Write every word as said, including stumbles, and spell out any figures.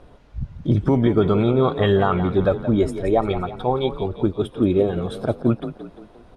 Il pubblico dominio è l'ambito da cui estraiamo i mattoni con cui costruire la nostra cultura.